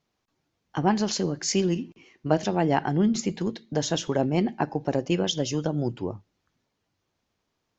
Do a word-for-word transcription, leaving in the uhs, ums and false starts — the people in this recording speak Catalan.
Abans del seu exili, va treballar en un institut d'assessorament a cooperatives d'ajuda mútua.